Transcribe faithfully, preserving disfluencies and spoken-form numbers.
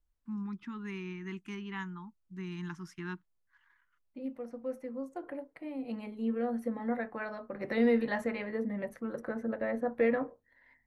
mucho de, del qué dirán, ¿no? De en la sociedad. Sí, por supuesto, y justo creo que en el libro, si mal no recuerdo, porque también me vi la serie, a veces me mezclo las cosas en la cabeza, pero